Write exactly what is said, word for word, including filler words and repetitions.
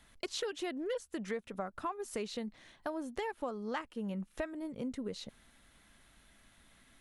It showed she had missed the drift of our conversation and was therefore lacking in feminine intuition.